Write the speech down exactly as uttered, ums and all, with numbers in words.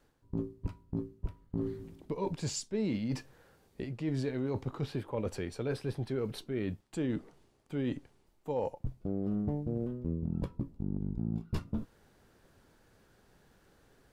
But up to speed, it gives it a real percussive quality. So let's listen to it up to speed. Two, three, four.